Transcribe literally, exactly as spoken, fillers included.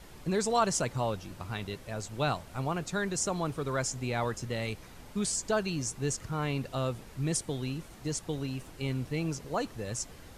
And there's a lot of psychology behind it as well. I want to turn to someone for the rest of the hour today who studies this kind of misbelief, disbelief in things like this,